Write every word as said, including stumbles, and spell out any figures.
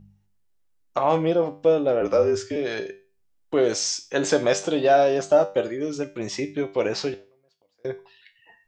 No, mira, papá, la verdad es que, pues, el semestre ya, ya estaba perdido desde el principio, por eso ya no me esforcé.